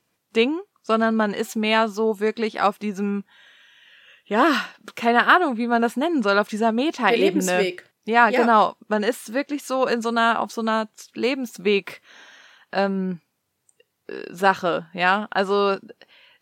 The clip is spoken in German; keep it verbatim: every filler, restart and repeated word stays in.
Ding, sondern man ist mehr so wirklich auf diesem, ja, keine Ahnung, wie man das nennen soll, auf dieser Meta-Ebene. Der Lebensweg. Ja, ja, genau. Man ist wirklich so in so einer, auf so einer Lebensweg, ähm, Sache, ja. Also,